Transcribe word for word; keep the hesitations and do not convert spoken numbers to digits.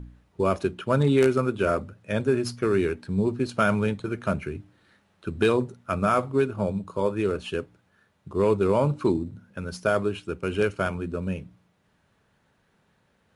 who after twenty years on the job ended his career to move his family into the country to build an off-grid home called the Earthship, grow their own food, and establish the Paget family domain.